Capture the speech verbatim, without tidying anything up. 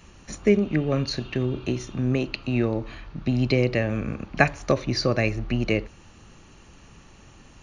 thing you want to do is make your beaded um that stuff you saw that is beaded